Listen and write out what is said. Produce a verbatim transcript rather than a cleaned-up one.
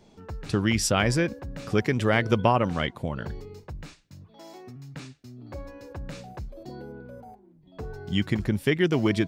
To resize it, click and drag the bottom right corner. You can configure the widget